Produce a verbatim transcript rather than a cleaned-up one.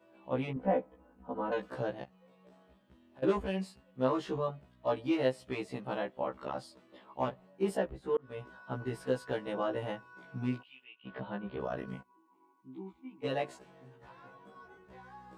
और ये इनफैक्ट हमारा घर है। हेलो फ्रेंड्स, मैं हूं शुभम और ये है स्पेस इन्फिनिट पॉडकास्ट। और इस एपिसोड में हम डिस्कस करने वाले हैं मिल्की वे की कहानी के बारे में। दूसरी गैलेक्सी